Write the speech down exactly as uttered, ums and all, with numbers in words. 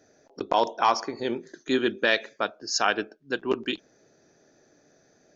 about asking him to give it back, but decided that would be